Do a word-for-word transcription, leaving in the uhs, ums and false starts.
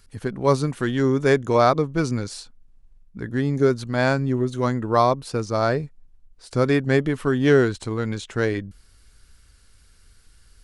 If it wasn't for you, they'd go out of business. The green goods man you was going to rob, says I, studied maybe for years to learn his trade.